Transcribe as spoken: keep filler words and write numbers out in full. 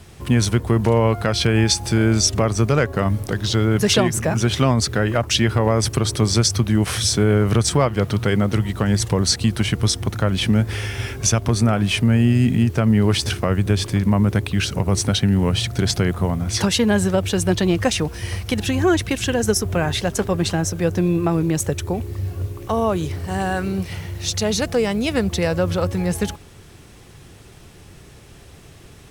Niezwykły, bo Kasia jest z bardzo daleka. Także ze Śląska. Ze Śląska, a przyjechała prosto ze studiów z Wrocławia tutaj na drugi koniec Polski. Tu się spotkaliśmy, zapoznaliśmy i, i ta miłość trwa. Widać, tutaj mamy taki już owoc naszej miłości, który stoi koło nas. To się nazywa przeznaczenie. Kasiu, kiedy przyjechałaś pierwszy raz do Supraśla, co pomyślałaś sobie o tym małym miasteczku? Oj, um, szczerze to ja nie wiem, czy ja dobrze o tym miasteczku